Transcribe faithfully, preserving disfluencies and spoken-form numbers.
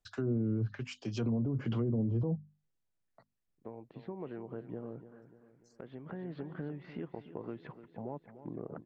Est-ce que, est-ce que tu t'es déjà demandé où tu te voyais dans dix ans? Dans dix ans, moi, j'aimerais bien, euh, bah, j'aimerais, j'aimerais réussir, en soi, réussir pour moi, pour me,